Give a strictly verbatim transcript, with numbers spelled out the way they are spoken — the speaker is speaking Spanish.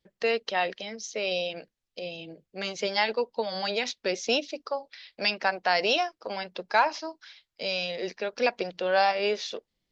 de que alguien se eh, me enseñe algo como muy específico, me encantaría, como en tu caso. Eh, creo que la pintura es